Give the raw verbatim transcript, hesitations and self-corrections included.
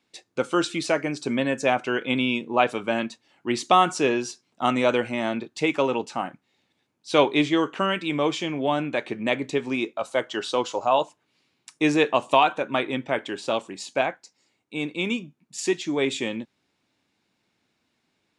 the first few seconds to minutes after any life event. Responses, on the other hand, take a little time. So is your current emotion one that could negatively affect your social health? Is it a thought that might impact your self-respect? In any situation,